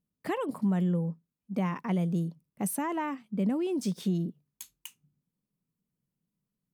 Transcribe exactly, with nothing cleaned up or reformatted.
karin kumallo da alale, kasala da nauyin jiki.